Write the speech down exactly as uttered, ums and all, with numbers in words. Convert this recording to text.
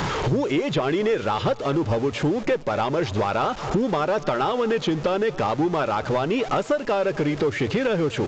હું એ જાણીને રાહત અનુભવું છું કે પરામર્શ દ્વારા હું મારા તણાવ અને ચિંતાને કાબૂમાં રાખવાની અસરકારક રીતો શીખી રહ્યો છું.